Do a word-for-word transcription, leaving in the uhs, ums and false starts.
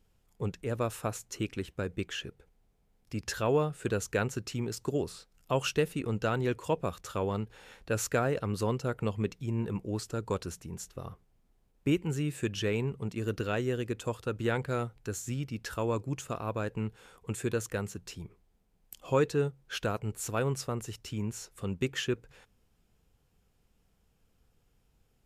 Und er war fast täglich bei Big Ship. Die Trauer für das ganze Team ist groß. Auch Steffi und Daniel Kroppach trauern, dass Sky am Sonntag noch mit ihnen im Ostergottesdienst war. Beten Sie für Jane und ihre dreijährige Tochter Bianca, dass sie die Trauer gut verarbeiten und für das ganze Team. Heute starten zweiundzwanzig Teens von Big Ship